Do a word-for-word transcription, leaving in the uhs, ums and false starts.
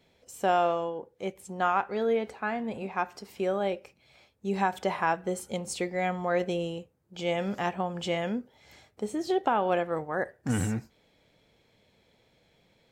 So it's not really a time that you have to feel like you have to have this Instagram worthy gym, at home gym. This is just about whatever works. Mm-hmm.